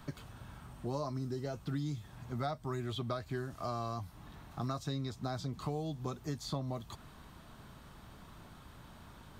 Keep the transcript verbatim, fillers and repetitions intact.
Well, I mean, they got three evaporators back here. Uh, I'm not saying it's nice and cold, but it's somewhat cold.